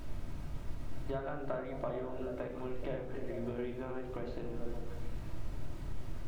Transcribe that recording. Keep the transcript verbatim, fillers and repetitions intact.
Jalan Tari Payong, Tagmul Camp, and River Riverman Crescent.